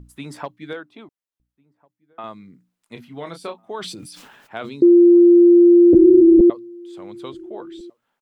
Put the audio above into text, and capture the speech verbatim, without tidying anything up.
things help you there too. Um, if you want to sell courses, having so and so's course.